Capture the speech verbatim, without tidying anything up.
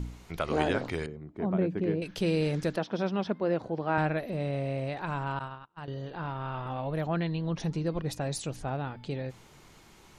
Claro. Que, que, Hombre, que, que... que entre otras cosas no se puede juzgar eh, a, a, a Obregón en ningún sentido porque está destrozada. Quiero